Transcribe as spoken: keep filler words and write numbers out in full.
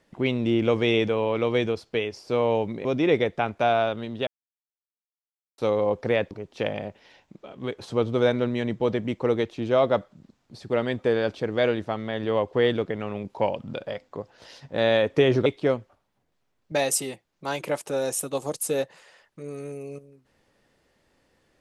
quindi lo vedo, lo vedo spesso. Devo dire che tanta mi piace questo creativo che c'è, soprattutto vedendo il mio nipote piccolo che ci gioca, sicuramente al cervello gli fa meglio quello che non un C O D, ecco. Eh, te giochi vecchio? Beh, sì, Minecraft è stato forse mh,